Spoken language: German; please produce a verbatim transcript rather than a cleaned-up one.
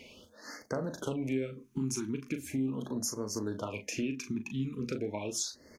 Damit können wir unser Mitgefühl und unsere Solidarität mit ihnen unter Beweis